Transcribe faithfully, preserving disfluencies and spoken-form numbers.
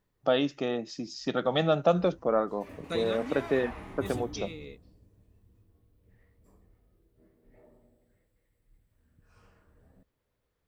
país que si, si recomiendan tanto es por algo, porque Tailandia ofrece, ofrece es el mucho. que...